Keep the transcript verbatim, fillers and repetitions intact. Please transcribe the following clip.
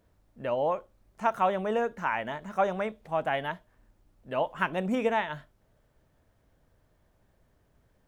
เดี๋ยวถ้าเขายังไม่เลิกถ่ายนะถ้าเขายังไม่พอใจนะเดี๋ยวหักเงินพี่ก็ได้อะ